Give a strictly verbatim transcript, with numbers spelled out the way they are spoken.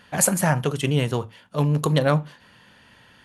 đã sẵn sàng cho cái chuyến đi này rồi. Ông công nhận không?